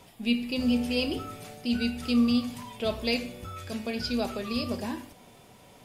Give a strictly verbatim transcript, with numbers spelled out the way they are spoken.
Whip cream घेतली आहे मी, ती व्हिप क्रीम मी ड्रॉपलेट कंपनीची वापरली आहे बघा।